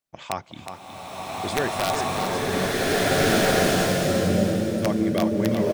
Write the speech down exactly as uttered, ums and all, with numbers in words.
hockey. It was very fascinating. Talking about wing